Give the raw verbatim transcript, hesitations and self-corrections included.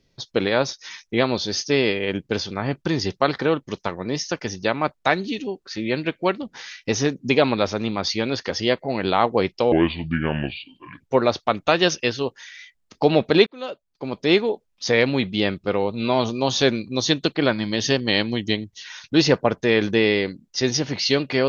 las peleas, digamos, este, el personaje principal, creo, el protagonista que se llama Tanjiro, si bien recuerdo, ese, digamos, las animaciones que hacía con el agua y todo eso, digamos, por las pantallas, eso, como película, como te digo, se ve muy bien, pero no, no sé, no siento que el anime se me ve muy bien. Luis, y aparte del de ciencia ficción, ¿qué